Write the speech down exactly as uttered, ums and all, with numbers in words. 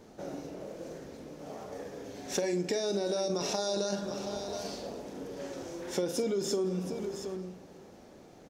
فإن كان لا محالة فثلث